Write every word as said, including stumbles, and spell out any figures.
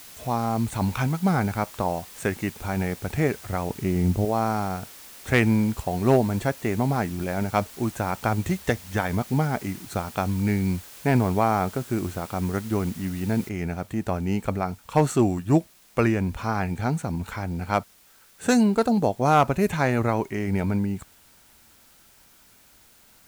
ความสำคัญมากๆนะครับต่อเศรษฐกิจภายในประเทศเราเองเพราะว่าเทรนด์ของโลกมันชัดเจนมากๆอยู่แล้วนะครับอุตสาหกรรมที่จะใหญ่มากๆอีกอุตสาหกรรมหนึ่งแน่นอนว่าก็คืออุตสาหกรรมรถยนต์ อี วี นั่นเองนะครับที่ตอนนี้กำลังเข้าสู่ยุคเปลี่ยนผ่านครั้งสำคัญนะครับซึ่งก็ต้องบอกว่าประเทศไทยเราเองเนี่ยมันมี